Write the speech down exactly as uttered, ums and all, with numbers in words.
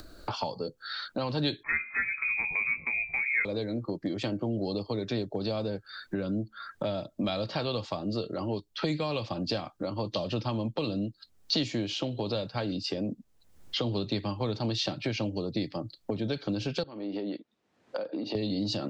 好的，然后他就来的人口，比如像中国的或者这些国家的人，呃，买了太多的房子，然后推高了房价，然后导致他们不能继续生活在他以前生活的地方，或者他们想去生活的地方。我觉得可能是这方面一些呃一些影响。